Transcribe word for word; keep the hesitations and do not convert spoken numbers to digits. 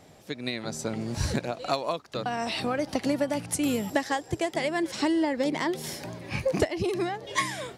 في جنيه مثلا او اكتر. حوار التكلفه ده كتير، دخلت كده تقريبا في حل أربعين ألف تقريبا.